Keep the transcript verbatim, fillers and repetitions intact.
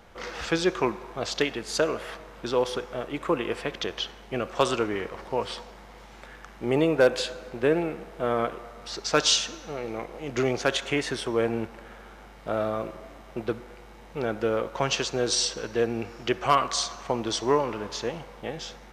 physical uh, state itself is also uh, equally affected in a positive way, of course. Meaning that then uh, such, uh, you know, during such cases when uh, the uh, the consciousness then departs from this world, let's say, yes,